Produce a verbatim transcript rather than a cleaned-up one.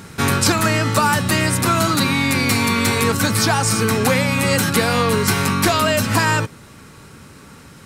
To live by this belief, that's just the way it goes.